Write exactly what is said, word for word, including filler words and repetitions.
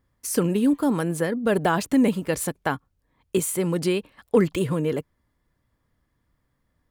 سُنڈیوں کا منظر برداشت نہیں کر سکتا، اس سے مجھے الٹی ہونے لگتی ہے۔